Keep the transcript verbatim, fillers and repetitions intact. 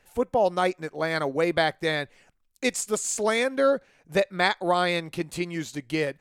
Football Night in Atlanta way back then. It's the slander that Matt Ryan continues to get.